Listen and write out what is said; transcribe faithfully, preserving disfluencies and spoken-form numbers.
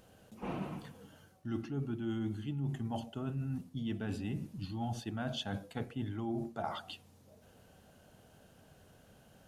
Le club de Greenock Morton y est basé, jouant ses matchs à Cappielow Park.